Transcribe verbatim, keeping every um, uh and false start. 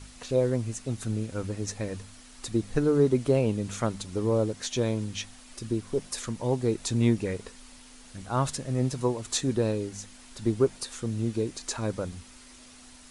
clearing his infamy over his head, to be pilloried again in front of the Royal Exchange, to be whipped from Aldgate to Newgate, and after an interval of two days, to be whipped from Newgate to Tyburn.